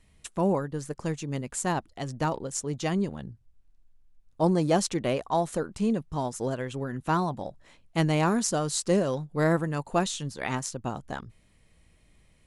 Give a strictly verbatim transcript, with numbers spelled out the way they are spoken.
four does the clergyman accept as doubtlessly genuine. Only yesterday all thirteen of Paul's letters were infallible, and they are so still wherever no questions are asked about them.